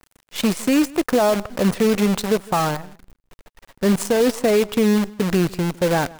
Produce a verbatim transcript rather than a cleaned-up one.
She seized the club and threw it into the fire, and so saved him the beating for that